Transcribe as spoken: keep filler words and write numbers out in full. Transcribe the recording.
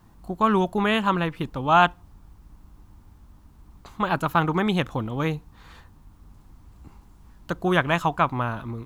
กูก็รู้กูไม่ได้ทำอะไรผิดแต่ว่ามันอาจจะฟังดูไม่มีเหตุผลนะเว้ยแต่กูอยากได้เขากลับมามึง